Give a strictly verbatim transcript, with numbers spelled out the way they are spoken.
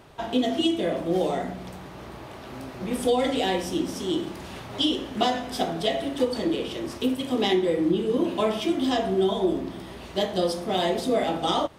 In a theater of war, before the I C C, it, but subject to two conditions. If the commander knew or should have known that those crimes were about